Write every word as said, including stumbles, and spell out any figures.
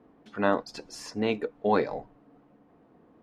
Pronounced Snig Oil.